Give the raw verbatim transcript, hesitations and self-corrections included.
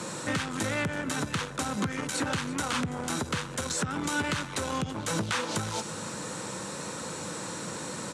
Время побыть одному, самое то.